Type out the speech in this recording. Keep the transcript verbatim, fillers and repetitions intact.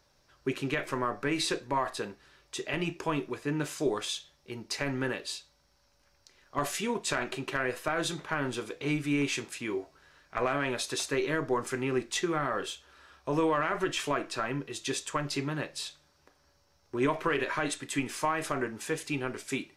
We can get from our base at Barton to any point within the force in ten minutes. Our fuel tank can carry a thousand pounds of aviation fuel, allowing us to stay airborne for nearly two hours, although our average flight time is just twenty minutes. We operate at heights between five hundred and fifteen hundred feet,